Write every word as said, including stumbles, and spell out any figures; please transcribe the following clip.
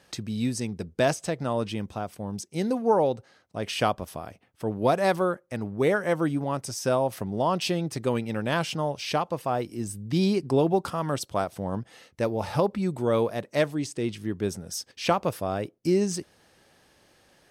to be using the best technology and platforms in the world like Shopify. For whatever and wherever you want to sell, from launching to going international, Shopify is the global commerce platform that will help you grow at every stage of your business. Shopify is...